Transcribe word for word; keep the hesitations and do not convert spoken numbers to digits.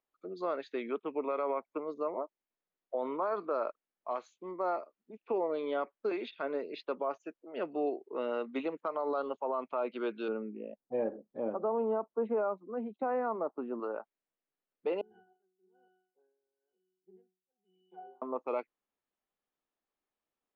baktığımız zaman işte YouTuber'lara baktığımız zaman onlar da aslında birçoğunun yaptığı iş hani işte bahsettim ya bu e, bilim kanallarını falan takip ediyorum diye. Evet, evet. Adamın yaptığı şey aslında hikaye anlatıcılığı. Benim hikaye anlatarak